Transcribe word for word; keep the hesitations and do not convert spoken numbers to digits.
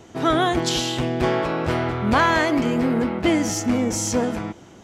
Punch, minding the business of